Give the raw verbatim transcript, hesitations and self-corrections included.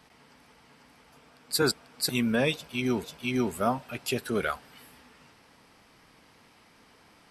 Ttazen imay i Yuba akka tura.